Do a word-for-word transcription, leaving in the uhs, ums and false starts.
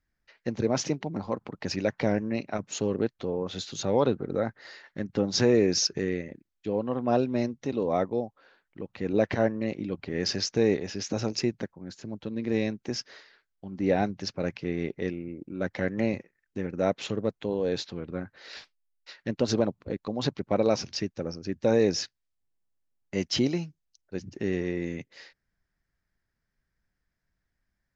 Entre más tiempo mejor, porque así la carne absorbe todos estos sabores, ¿verdad? Entonces, eh, yo normalmente lo hago, lo que es la carne y lo que es, este, es esta salsita con este montón de ingredientes un día antes para que el, la carne de verdad absorba todo esto, ¿verdad? Entonces, bueno, eh, ¿cómo se prepara la salsita? La salsita es eh, chile, pues, eh,